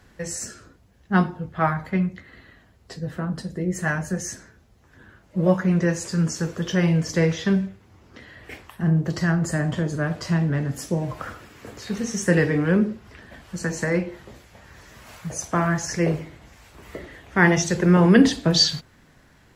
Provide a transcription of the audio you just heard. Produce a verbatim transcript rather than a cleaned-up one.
There's ample parking to the front of these houses, walking distance of the train station, and the town centre is about ten minutes walk. So this is the living room, as I say, sparsely furnished at the moment, but